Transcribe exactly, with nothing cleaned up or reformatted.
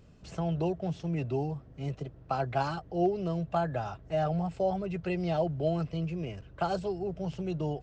opção do consumidor entre pagar ou não pagar. É uma forma de premiar o bom atendimento. Caso o consumidor